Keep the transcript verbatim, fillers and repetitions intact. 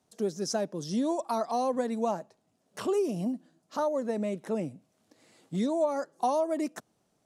to his disciples, you are already what? Clean. How were they made clean? You are already clean